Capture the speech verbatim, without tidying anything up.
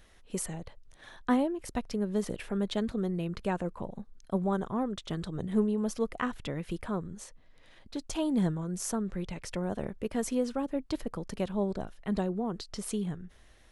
he said. "I am expecting a visit from a gentleman named Gathercole, a one-armed gentleman whom you must look after if he comes. Detain him on some pretext or other, because he is rather difficult to get hold of, and I want to see him."